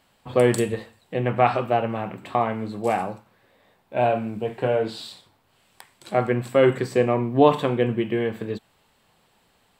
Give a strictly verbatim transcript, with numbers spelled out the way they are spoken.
uploaded in about that amount of time as well, um, because I've been focusing on what I'm going to be doing for this.